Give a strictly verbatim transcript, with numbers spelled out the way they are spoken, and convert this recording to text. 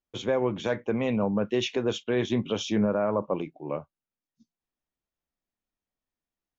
es veu exactament el mateix que després impressionarà a la pel·lícula.